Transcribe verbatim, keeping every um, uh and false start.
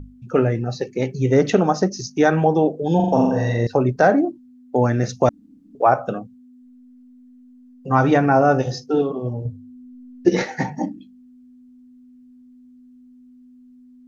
y no sé qué, y de hecho nomás existía el modo uno de solitario o en Squad cuatro. No había nada de esto.